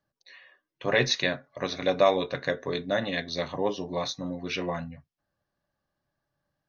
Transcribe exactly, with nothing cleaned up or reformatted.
Турецьке розглядало таке поєднання як загрозу власному виживанню.